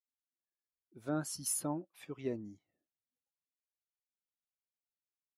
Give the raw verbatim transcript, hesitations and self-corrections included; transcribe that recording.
vingt, six cents, Furiani